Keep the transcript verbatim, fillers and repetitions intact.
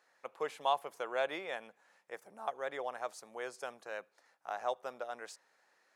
to push them off if they're ready, and if they're not ready, I want to have some wisdom to uh, help them to understand.